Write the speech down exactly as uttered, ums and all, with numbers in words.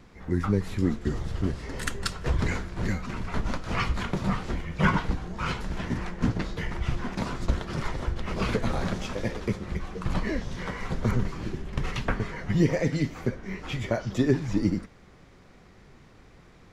Where's next sweet girl? Come here. Go, go. Yeah, you, you got dizzy.